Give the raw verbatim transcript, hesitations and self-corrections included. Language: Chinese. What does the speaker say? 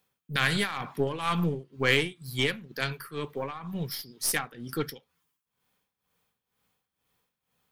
南亚柏拉木为野牡丹科柏拉木属下的一个种。